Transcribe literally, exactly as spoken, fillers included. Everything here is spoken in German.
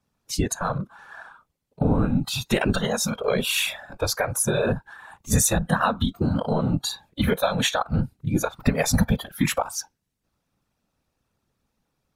haben. Und der Andreas wird euch das Ganze dieses Jahr darbieten. Und ich würde sagen, wir starten, wie gesagt, mit dem ersten Kapitel. Viel Spaß!